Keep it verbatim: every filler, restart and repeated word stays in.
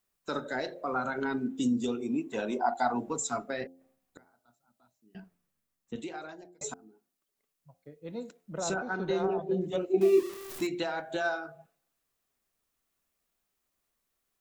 terkait pelarangan pinjol ini dari akar rumput sampai ke atas-atasnya. Jadi arahnya ke sana. Oke, ini berarti seandainya sudah... pinjol ini tidak ada